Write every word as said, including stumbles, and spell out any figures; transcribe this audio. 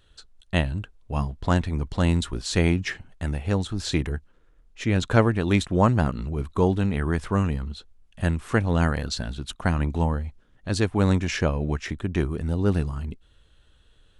and, while planting the plains with sage and the hills with cedar, she has covered at least one mountain with golden erythroniums and fritillarias as its crowning glory, as if willing to show what she could do in the lily line.